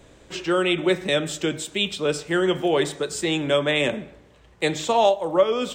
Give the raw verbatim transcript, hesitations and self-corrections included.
which journeyed with him stood speechless, hearing a voice, but seeing no man. And Saul arose